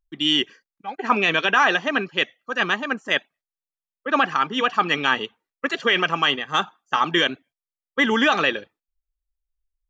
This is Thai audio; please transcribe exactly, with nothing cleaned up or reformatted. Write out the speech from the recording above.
ดีน้องไปทำไงมาก็ได้แล้วให้มันเผ็ดเข้าใจไหมให้มันเสร็จไม่ต้องมาถามพี่ว่าทำยังไงไม่จะเทรนมาทำไมเนี่ยฮะสามเดือนไม่รู้เรื่องอะไรเลย